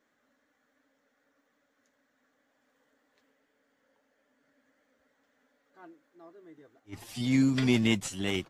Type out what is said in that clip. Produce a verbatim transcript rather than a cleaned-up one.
A few minutes later.